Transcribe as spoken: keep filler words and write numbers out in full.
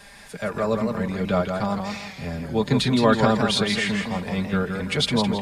at relevant radio dot com, and we'll continue our conversation on anger in just a moment.